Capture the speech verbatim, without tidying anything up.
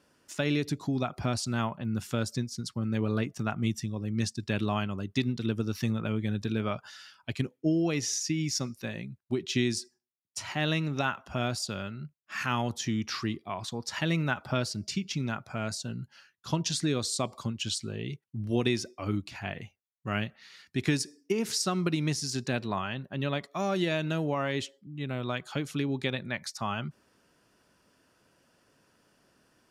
failure to call that person out in the first instance when they were late to that meeting, or they missed a deadline, or they didn't deliver the thing that they were going to deliver, I can always see something which is telling that person how to treat us, or telling that person, teaching that person consciously or subconsciously what is okay, right? Because if somebody misses a deadline and you're like, oh yeah, no worries, you know, like hopefully we'll get it next time.